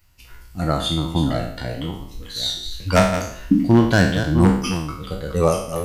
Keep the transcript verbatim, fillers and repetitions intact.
表すの本来のタイトルが、このタイトルの方では